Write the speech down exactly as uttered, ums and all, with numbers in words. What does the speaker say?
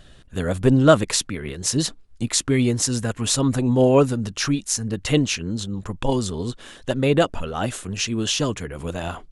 There have been love experiences, experiences that were something more than the treats and attentions and proposals that made up her life when she was sheltered over there.